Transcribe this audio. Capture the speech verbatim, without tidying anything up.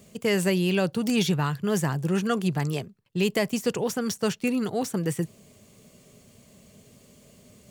je zajelo tudi živahno zadružno gibanje. Leta tisoč osemsto štiriinosemdeset